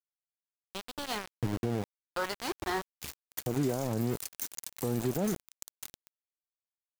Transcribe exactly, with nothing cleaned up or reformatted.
Tabii değil mi? Öyle değil mi? Tabii ya, hani önceden